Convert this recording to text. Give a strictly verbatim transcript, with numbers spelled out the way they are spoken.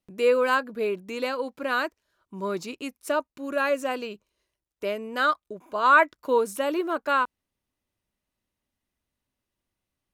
देवळाक भेट दिले उपरांत म्हजी इत्सा पुराय जाली तेन्ना उपाट खोस जाली म्हाका.